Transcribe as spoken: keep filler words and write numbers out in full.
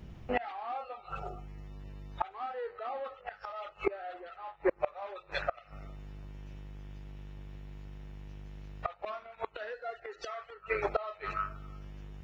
आलम हमारे दावत ने खराब किया है या आपके बगावत ने खराब किया? अक़वाम मुत्तहिदा के चार्टर के मुताबिक